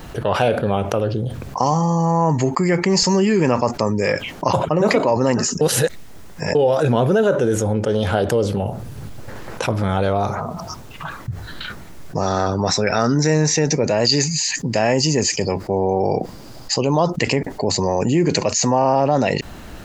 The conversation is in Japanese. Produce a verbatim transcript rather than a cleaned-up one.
とか早く回った時に。ああ、僕逆にその遊具なかったんで、あ、あれも結構危ないんですね。ね、おでも危なかったです本当に、はい、当時も多分あれは。まあまあそういう安全性とか大事大事ですけど、こうそれもあって結構その遊具とかつまらない